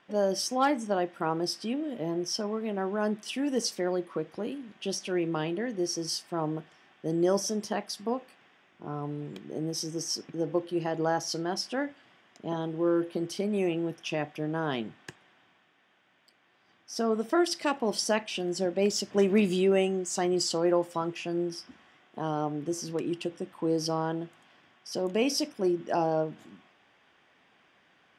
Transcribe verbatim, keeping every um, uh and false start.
the slides that I promised you, and so we're going to run through this fairly quickly. Just a reminder, this is from the Nielsen textbook, um, and this is the, the book you had last semester, and we're continuing with Chapter nine. So the first couple of sections are basically reviewing sinusoidal functions. Um, this is what you took the quiz on. So basically, uh,